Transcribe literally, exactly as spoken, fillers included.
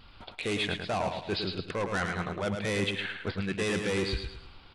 application itself. This is the programming on the web page within the database.